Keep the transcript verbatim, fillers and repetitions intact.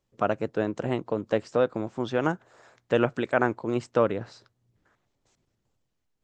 para que tú entres en contexto de cómo funciona, te lo explicarán con historias.